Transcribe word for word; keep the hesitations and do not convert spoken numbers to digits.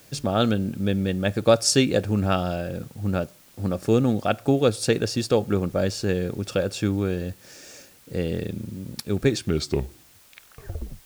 meget, men, men, men man kan godt se, at hun har, hun har, hun har fået nogle ret gode resultater. Sidste år blev hun faktisk uh, U treogtyve uh, uh, europæisk mester.